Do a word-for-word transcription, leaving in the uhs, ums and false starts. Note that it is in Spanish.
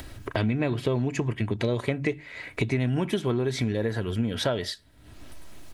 A mí me ha gustado mucho porque he encontrado gente que tiene muchos valores similares a los míos, ¿sabes?